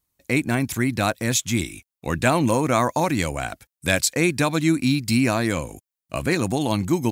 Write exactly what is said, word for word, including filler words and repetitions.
eight nine three dot S G or download our audio app. That's A W E D I O. Available on Google